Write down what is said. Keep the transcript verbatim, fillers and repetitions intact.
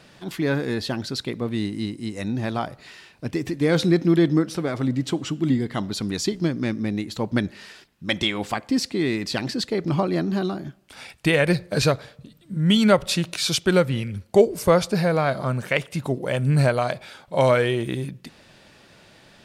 Flere øh, chancer skaber vi i, i anden halvleg. Og det, det, det er jo sådan lidt, nu det er et mønster i hvert fald i de to Superliga-kampe, som vi har set med, med, med Næstrup, men, men det er jo faktisk et chanceskabende hold i anden halvleg. Det er det. Altså, min optik, så spiller vi en god første halvleg og en rigtig god anden halvleg, og øh,